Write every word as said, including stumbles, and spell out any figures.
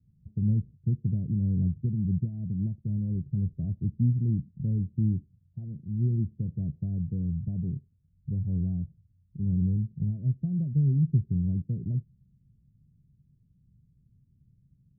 the most strict about, you know, like getting the jab and lockdown, all this kind of stuff, it's usually those who haven't really stepped outside their bubble their whole life. You know what I mean? And I, I find that very interesting. Like, the, like